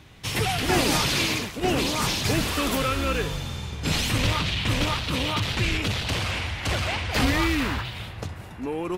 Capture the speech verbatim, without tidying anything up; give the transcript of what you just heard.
もろ